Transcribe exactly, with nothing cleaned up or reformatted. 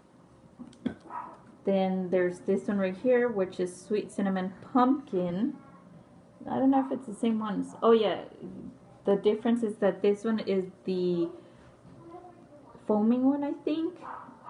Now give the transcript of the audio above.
Then there's this one right here, which is Sweet Cinnamon Pumpkin. I don't know if it's the same ones. Oh yeah, the difference is that this one is the foaming one, I think.